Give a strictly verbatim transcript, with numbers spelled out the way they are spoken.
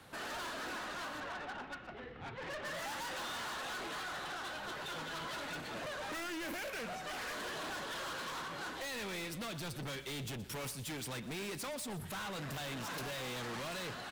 Where are you headed? Anyway, it's not just about aged prostitutes like me, it's also Valentine's today, everybody.